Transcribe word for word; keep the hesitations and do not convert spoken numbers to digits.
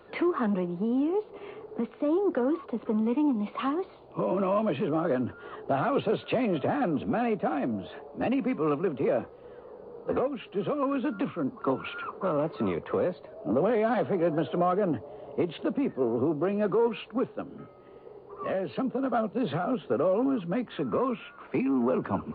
Two hundred years? The same ghost has been living in this house? Oh, no, Missus Morgan. The house has changed hands many times. Many people have lived here. The ghost is always a different ghost. Well, that's a new twist. And the way I figured, Mister Morgan, it's the people who bring a ghost with them. There's something about this house that always makes a ghost feel welcome.